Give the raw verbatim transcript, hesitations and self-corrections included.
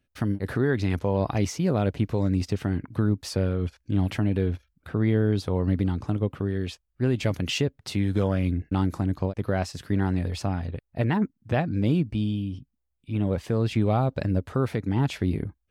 from a career example, I see a lot of people in these different groups of, you know, alternative careers or maybe non-clinical careers really jumping ship to going non-clinical. The grass is greener on the other side. And that that may be, you know, what fills you up and the perfect match for you.